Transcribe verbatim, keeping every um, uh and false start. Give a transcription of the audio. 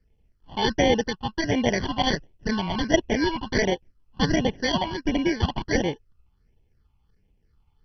Photo எடுக்க பத்து வந்த ரசிகர் இந்த மனிதர் தள்ளி விட்டுட்டாரு. அவரோட சேலையும் திரும்பி எடுத்துட்டாரு.